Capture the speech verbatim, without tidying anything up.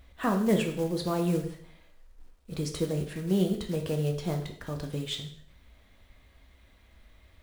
How miserable was my youth! It is too late for me to make any attempt at cultivation.